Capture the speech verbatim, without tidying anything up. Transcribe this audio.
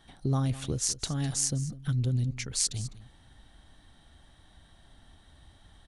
lifeless, tiresome, and uninteresting.